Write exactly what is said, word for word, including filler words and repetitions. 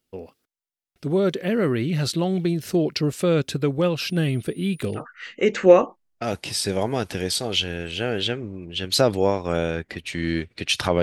The word Eryri has long been thought to refer to the Welsh name for eagle. Et toi? Ah, ok, c'est vraiment intéressant. Je- je- J'aime, j'aime savoir euh, que tu, que tu travailles